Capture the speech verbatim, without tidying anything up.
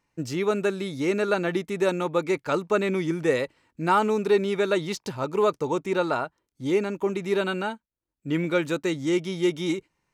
ಜೀವನ್ದಲ್ಲಿ ಏನೆಲ್ಲ ನಡೀತಿದೆ ಅನ್ನೋ ಬಗ್ಗೆ ಕಲ್ಪನೆನೂ ಇಲ್ದೇ ನಾನೂಂದ್ರೆ ನೀವೆಲ್ಲ ಇಷ್ಟ್ ಹಗುರ್ವಾಗ್ ತಗೋತೀರಲ, ಏನ್ ಅನ್ಕೊಂಡಿದೀರ ನನ್ನ?! ನಿಮ್ಗಳ್ ಜೊತೆ ಏಗಿ ಏಗಿ